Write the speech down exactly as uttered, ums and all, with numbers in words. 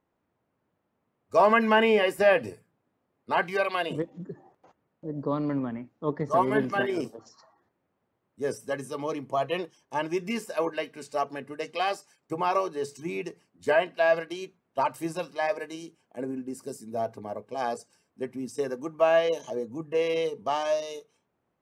Government money, I said. Not your money. With, with government money. Okay, sir. Government money. Yes, that is the more important. And with this, I would like to stop my today class. Tomorrow, just read joint liability, Tart-Fisher liability, and we will discuss in the tomorrow class. Let me say the goodbye. Have a good day. Bye.